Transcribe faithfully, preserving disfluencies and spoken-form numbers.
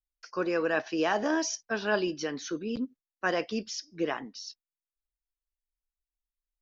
Les coreografiades es realitzen sovint per equips grans.